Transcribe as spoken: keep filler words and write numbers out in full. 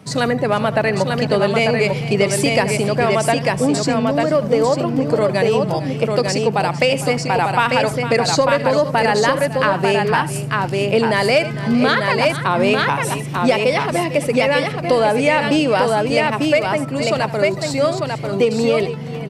solamente va a matar el mosquito del dengue y del Zika, sino que va a matar un sinnúmero de otros microorganismos. Es tóxico para peces, para pájaros, pero sobre todo para las abejas. El nalet mata las abejas. Y aquellas abejas que se quedan todavía vivas, les afecta incluso la producción de miel.